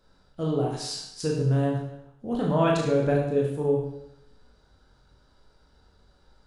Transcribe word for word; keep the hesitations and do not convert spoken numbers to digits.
"Alas," said the man, "what am I to go back there for?"